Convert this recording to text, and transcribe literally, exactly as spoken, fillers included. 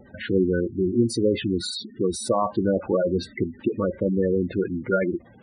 Actually, the, the insulation was, was soft enough where I just could get my thumbnail into it and drag it